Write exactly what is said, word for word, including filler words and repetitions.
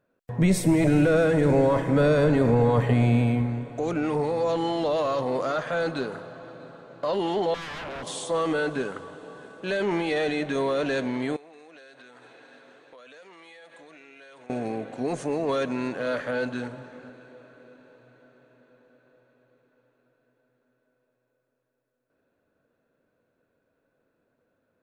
بسم الله الرحمن الرحيم قل هو الله أحد الله الصمد لم يلد ولم يولد ولم يكن له كفوا أحد.